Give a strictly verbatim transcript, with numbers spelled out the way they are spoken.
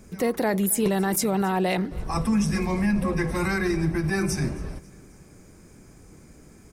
de tradițiile naționale. Atunci, din momentul declarării independenței,